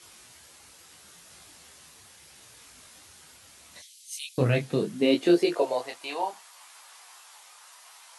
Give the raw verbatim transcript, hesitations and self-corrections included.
Sí, correcto. De hecho, sí, como objetivo,